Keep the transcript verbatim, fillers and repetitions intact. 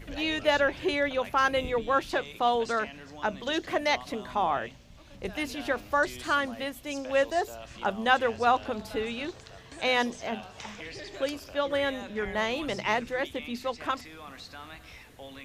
of you that are here, you'll find in your worship folder a blue connection card. If this is your first time visiting with us, another welcome to you. And, and please fill in your name and address if you feel comfortable.